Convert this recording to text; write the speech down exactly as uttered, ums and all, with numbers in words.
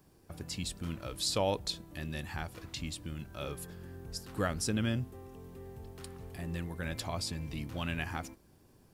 half a teaspoon of salt, and then half a teaspoon of ground cinnamon. And then we're going to toss in the one and a half